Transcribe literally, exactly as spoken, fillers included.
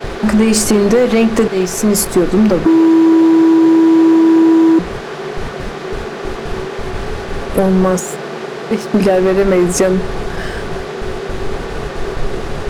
Değiştiğinde renk de değişsin istiyordum da. Olmaz. beş milyar veremeyiz canım.